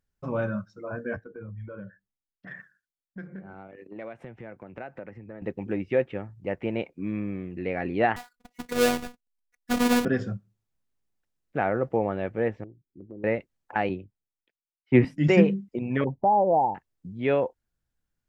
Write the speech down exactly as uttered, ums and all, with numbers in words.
Bueno, solamente gastaste dos mil dólares. A ver, le vas a firmar contrato, recientemente cumplió dieciocho, ya tiene mm, legalidad. Preso. Claro, lo puedo mandar preso, lo pondré ahí. Si ¿Y usted sí? no paga, yo